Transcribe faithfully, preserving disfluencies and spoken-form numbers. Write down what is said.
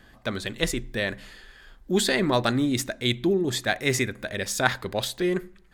tämmöisen esitteen. Useimmalta niistä ei tullut sitä esitettä edes sähköpostiin,